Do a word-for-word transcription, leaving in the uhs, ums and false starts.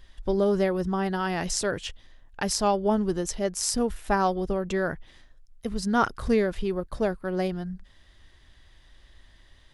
Below there with mine eye I searched. I saw one with his head so foul with ordure, it was not clear if he were clerk or layman.